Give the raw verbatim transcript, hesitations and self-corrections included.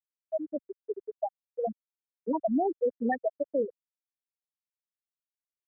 なんか、もう少しなんか、ちょっと